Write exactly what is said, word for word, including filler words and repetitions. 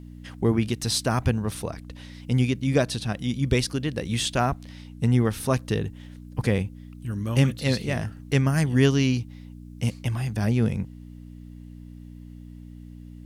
where we get to stop and reflect. And you get you got to time. You, you basically did that. You stopped and you reflected. Okay, your moment. Am, is am, yeah. Am I really? Am I valuing